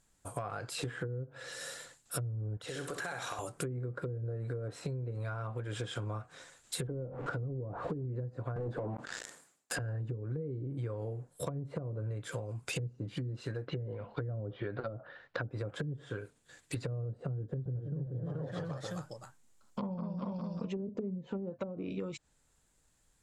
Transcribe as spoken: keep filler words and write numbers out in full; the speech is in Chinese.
话，其实，嗯，其实不太好，对一个个人的一个心灵啊，或者是什么，其实可能我会比较喜欢那种，嗯、呃，有泪有欢笑的那种偏喜剧系的电影，会让我觉得它比较真实，比较像是真正的生活生活吧。哦哦哦，我觉得对你说有道理，有。